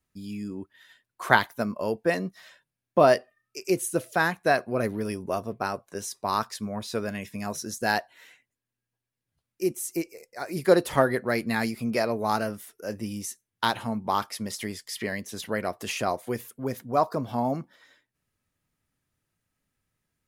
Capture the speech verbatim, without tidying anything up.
you crack them open. But it's the fact that what I really love about this box more so than anything else is that it's, it, you go to Target right now, you can get a lot of uh, these at-home box mysteries experiences right off the shelf. With, with Welcome Home,